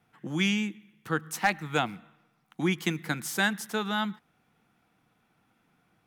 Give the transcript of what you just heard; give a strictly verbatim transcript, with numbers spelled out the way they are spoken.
We protect them. We can consent to them.